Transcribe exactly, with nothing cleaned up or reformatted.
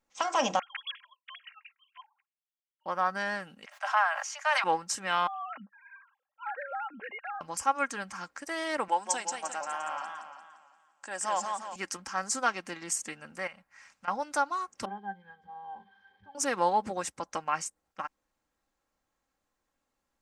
상상이다. 어, 나는 일단 시간이 멈추면 뭐 사물들은 다 그대로 멈춰 있는 거잖아. 그래서, 그래서 이게 좀 단순하게 들릴 수도 있는데 나 혼자 막 돌아다니면서 평소에 먹어보고 싶었던 맛,